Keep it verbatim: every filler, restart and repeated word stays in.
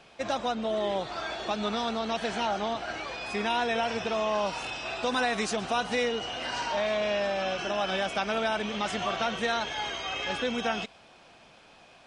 Cuando, cuando no, no, no haces nada, ¿no? Al final el árbitro toma la decisión fácil, eh, pero bueno, ya está, no le voy a dar más importancia, estoy muy tranquilo.